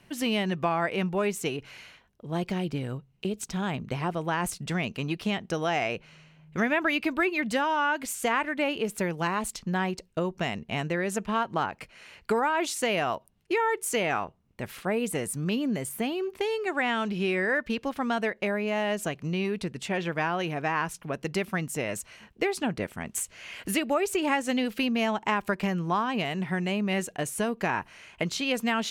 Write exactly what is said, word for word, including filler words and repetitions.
Inn Bar in Boise. Like I do, it's time to have a last drink, and you can't delay. Remember, you can bring your dog. Saturday is their last night open, and there is a potluck. Garage sale, yard sale. The phrases mean the same thing around here. People from other areas, like new to the Treasure Valley, have asked what the difference is. There's no difference. Zoo Boise has a new female African lion. Her name is Ahsoka, and she is now